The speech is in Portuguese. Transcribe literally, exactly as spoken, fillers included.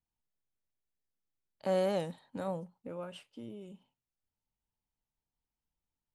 É, não, eu acho que